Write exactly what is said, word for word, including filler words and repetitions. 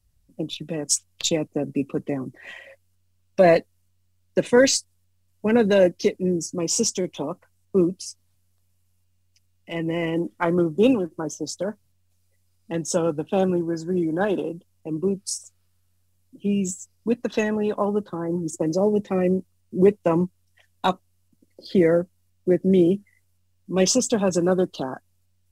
and she passed, she had to be put down. But the first, one of the kittens my sister took, Boots, and then I moved in with my sister. And so the family was reunited, and Boots, he's with the family all the time. He spends all the time with them up here with me. My sister has another cat,